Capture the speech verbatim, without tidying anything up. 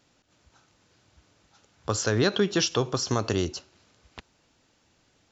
посоветуйте что посмотреть